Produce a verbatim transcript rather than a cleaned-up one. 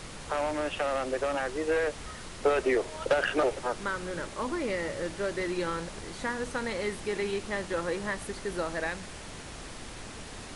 تمام شنوندگان عزیز رادیو در خدمتم. ممنونم. آقای جادریان، شهرستان ازگله یکی از جاهایی هستش که ظاهراً